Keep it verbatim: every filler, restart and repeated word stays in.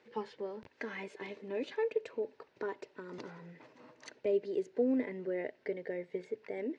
if possible. Guys, I have no time to talk, but um, um, baby is born and we're gonna go visit them.